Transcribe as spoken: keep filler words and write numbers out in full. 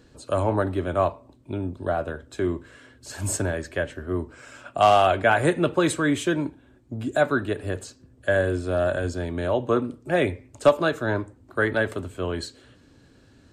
It's a home run given up, rather, to Cincinnati's catcher, who uh, got hit in the place where he shouldn't ever get hits as uh, as a male. But hey, tough night for him. Great night for the Phillies.